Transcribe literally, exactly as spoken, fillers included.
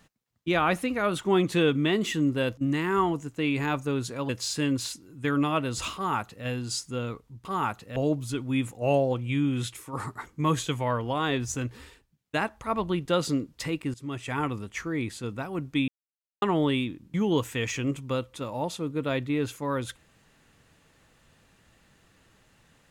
Yeah, I think I was going to mention that now that they have those L E Ds, since they're not as hot as the pot bulbs that we've all used for most of our lives, then that probably doesn't take as much out of the tree. So that would be not only fuel efficient, but uh, also a good idea as far as